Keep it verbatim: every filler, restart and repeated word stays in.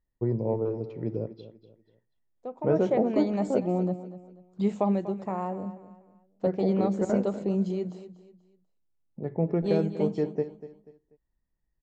ou inúmeras atividades. Então, como Mas eu é chego nele na complicado. segunda, de forma educada, para É que ele não se sinta complicado. ofendido? É E aí, complicado porque Tente? tem